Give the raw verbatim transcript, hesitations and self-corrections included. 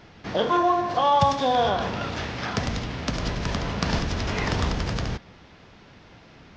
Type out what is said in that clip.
Everyone order!